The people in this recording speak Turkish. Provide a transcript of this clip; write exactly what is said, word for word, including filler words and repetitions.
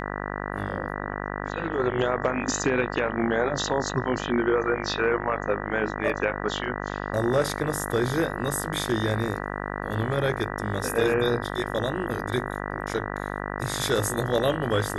Güzel bölüm ya. Ben isteyerek geldim yani. Son sınıfım, şimdi biraz endişelerim var tabii. Mezuniyet yaklaşıyor. Allah aşkına stajı nasıl bir şey yani? Onu merak ettim ben. Stajda Ee, şey falan mı? Direkt uçak inşasına falan mı başladın?